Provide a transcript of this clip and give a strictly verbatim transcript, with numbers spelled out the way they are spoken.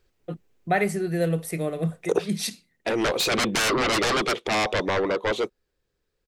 Varie sedute dallo psicologo, che dici? Eh no, sarebbe un regalo per Papa, ma una cosa